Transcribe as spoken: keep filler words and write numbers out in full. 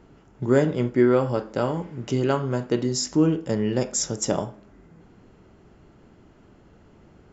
Grand Imperial Hotel Geylang Methodist School and Lex Hotel